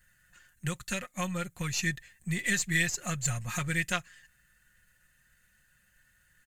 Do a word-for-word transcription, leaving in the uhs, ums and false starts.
ዶክተር ዑመር ኮሽድ ኒ ኤስ ቢ ኤስ አብዛ ማሕበሬታ